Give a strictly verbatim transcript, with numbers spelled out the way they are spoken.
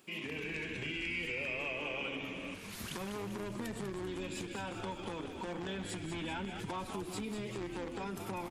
Domnul profesor universitar doctor Cornel Sigmilian va susține importanța